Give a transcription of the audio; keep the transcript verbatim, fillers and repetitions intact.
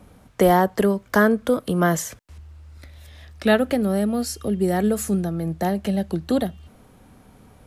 teatro, canto y más. Claro que no debemos olvidar lo fundamental que es la cultura.